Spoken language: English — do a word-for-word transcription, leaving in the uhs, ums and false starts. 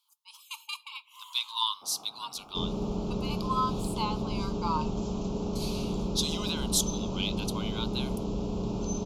The big lungs. Big lungs are gone. The big lungs, sadly, are gone. So you were there in school, right? That's why you're out there?